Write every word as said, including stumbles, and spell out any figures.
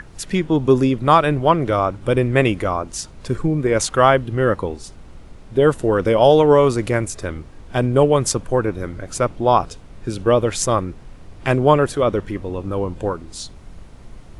These people believed not in one God, but in many gods, to whom they ascribed miracles. Therefore they all arose against him, and no one supported him except Lot, his brother's son, and one or two other people of no importance.